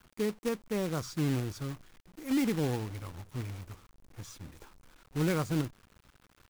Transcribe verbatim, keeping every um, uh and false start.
때때때가 쓰이면서 때밀이곡이라고 불리기도 했습니다. 원래 가사는